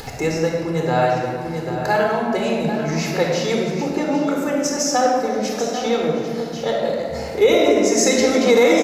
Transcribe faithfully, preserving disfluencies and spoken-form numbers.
certeza da impunidade, da impunidade. O cara não tem justificativas, porque nunca foi necessário ter justificativas. Ele se sente no direito